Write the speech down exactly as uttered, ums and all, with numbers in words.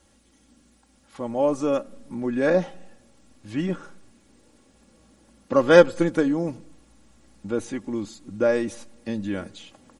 Famosa mulher, vir. Provérbios trinta e um, versículos dez em diante.